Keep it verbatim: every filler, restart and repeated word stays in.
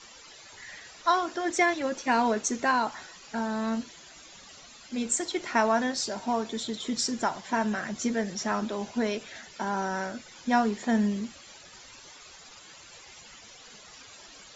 哦，豆浆油条我知道，嗯，每次去台湾的时候，就是去吃早饭嘛，基本上都会呃要一份